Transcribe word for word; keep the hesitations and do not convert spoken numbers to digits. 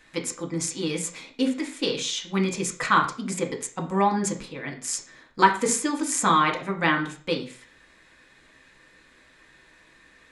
its goodness is if the fish, when it is cut, exhibits a bronze appearance, like the silver side of a round of beef.